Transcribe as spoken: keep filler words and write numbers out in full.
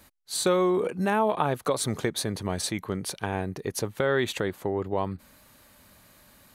So now I've got some clips into my sequence, and it's a very straightforward one.